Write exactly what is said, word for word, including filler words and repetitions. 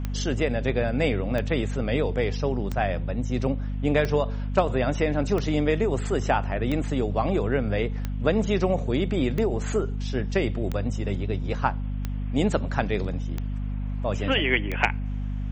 事件的这个内容呢，这一次没有被收录在文集中。应该说，赵紫阳先生就是因为六四下台的，因此有网友认为文集中回避六四是这部文集的一个遗憾。您怎么看这个问题，鲍先生？是一个遗憾。